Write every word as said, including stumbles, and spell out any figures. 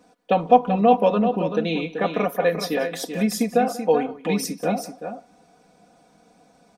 Tampoc no poden contenir cap referència explícita o implícita